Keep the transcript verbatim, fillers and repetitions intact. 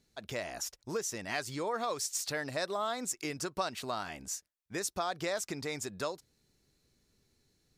Podcast. Listen as your hosts turn headlines into punchlines. This podcast contains adult